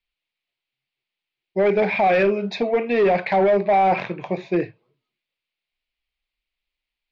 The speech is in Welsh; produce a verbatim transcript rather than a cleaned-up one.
Roedd yr haul yn tywynnu ac awel fach yn chwythu.